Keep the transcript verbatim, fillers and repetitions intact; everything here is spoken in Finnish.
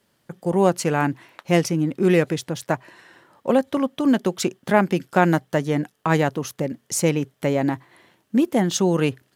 Markku Ruotsilään Helsingin yliopistosta. Olet tullut tunnetuksi Trumpin kannattajien ajatusten selittäjänä. Miten suuri